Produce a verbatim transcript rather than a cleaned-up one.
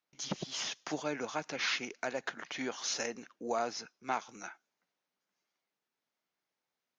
L'édifice pourrait le rattacher à la culture Seine-Oise-Marne.